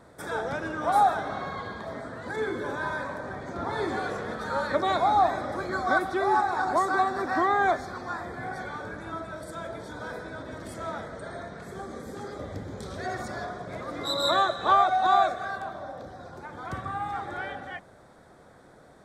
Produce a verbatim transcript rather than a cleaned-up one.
Come on. Pitchers, work on the grip. Up, up, up.